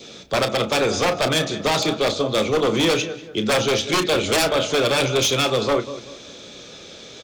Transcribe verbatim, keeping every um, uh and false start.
para tratar exatamente da situação das rodovias e das restritas verbas federais destinadas ao